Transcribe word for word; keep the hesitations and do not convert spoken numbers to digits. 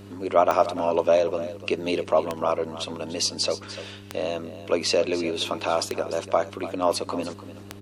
we'd rather have them all available and give me the problem rather than some of them missing. So, um, like you said, Louis was fantastic at left back, but he can also come in and